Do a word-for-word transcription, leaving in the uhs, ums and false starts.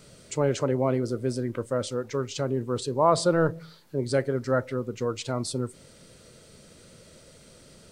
twenty twenty-one, he was a visiting professor at Georgetown University Law Center and executive director of the Georgetown Center